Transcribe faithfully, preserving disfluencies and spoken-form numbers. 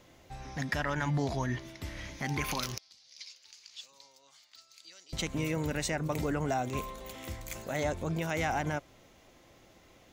nagkaroon ng bukol, nag-deform. So, yun, i-check nyo yung reserbang gulong lagi. Huwag nyo hayaan na